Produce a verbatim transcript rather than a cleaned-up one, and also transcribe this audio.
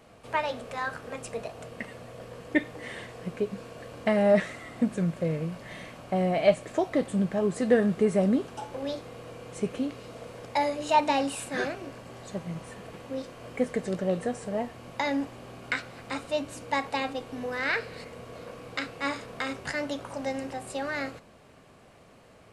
Pas la guitare, ma psychodette. Ok. Euh, tu me fais rire. Euh, Est-ce qu'il faut que tu nous parles aussi d'un de tes amis? Oui. C'est qui? Euh, Jade Allison. Jade Allison. Oui. Qu'est-ce que tu voudrais dire sur elle? Euh, elle, elle fait du patin avec moi. Elle, elle, elle prend des cours de natation. Elle,